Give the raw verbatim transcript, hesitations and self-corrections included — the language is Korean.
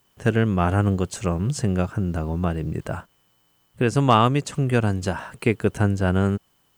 상태를 말하는 것처럼 생각한다고 말입니다. 그래서 마음이 청결한 자, 깨끗한 자는